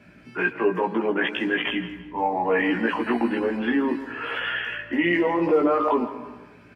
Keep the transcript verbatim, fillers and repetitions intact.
da je to dobilo neki, neki, ovaj, neku drugu dimenziju. I onda nakon